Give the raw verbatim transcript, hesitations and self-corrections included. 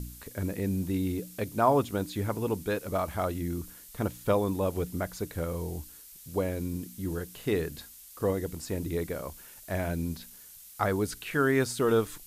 And in the acknowledgments, you have a little bit about how you kind of fell in love with Mexico when you were a kid growing up in San Diego. And I was curious sort of